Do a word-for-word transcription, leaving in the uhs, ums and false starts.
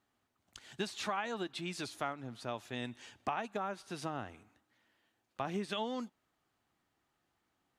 This trial that Jesus found himself in by God's design, by his own